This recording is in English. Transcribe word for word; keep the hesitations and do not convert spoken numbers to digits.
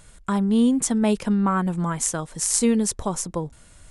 I mean to make a man of myself as soon as possible.